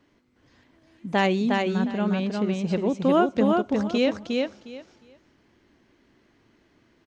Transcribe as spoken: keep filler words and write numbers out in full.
Daí, Daí naturalmente, naturalmente, ele se revoltou, ele se revoltou perguntou por quê, por quê.